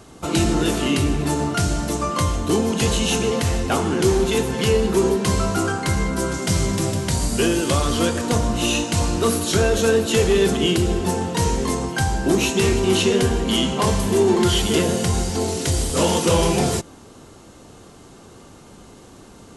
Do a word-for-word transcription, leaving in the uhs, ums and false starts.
Inny film, tu dzieci śmiech, tam ludzie w biegu. Bywa, że ktoś dostrzeże ciebie w nim. Uśmiechnij się i otwórz je do domu.